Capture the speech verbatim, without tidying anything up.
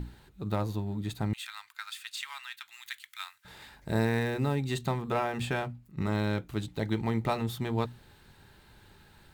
Od razu gdzieś tam mi się lampka zaświeciła, no i to był mój taki plan. No i gdzieś tam wybrałem się, jakby moim planem w sumie była